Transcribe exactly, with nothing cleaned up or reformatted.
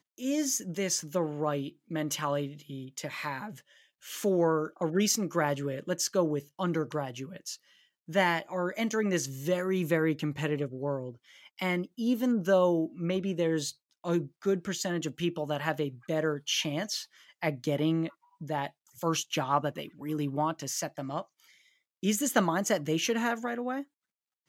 is this the right mentality to have for a recent graduate? Let's go with undergraduates that are entering this very, very competitive world. And even though maybe there's a good percentage of people that have a better chance at getting that first job that they really want to set them up, is this the mindset they should have right away?